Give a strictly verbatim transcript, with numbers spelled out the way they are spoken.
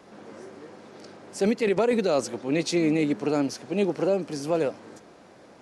Самите рибари го дават скъпо, не че ние ги продаваме скъпо, ние го продаваме през два лева.